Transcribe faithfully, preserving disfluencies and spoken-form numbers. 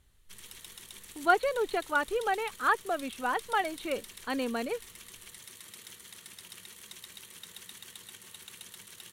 વજન ઉચકવાથી મને આત્મવિશ્વાસ મળે છે અને મને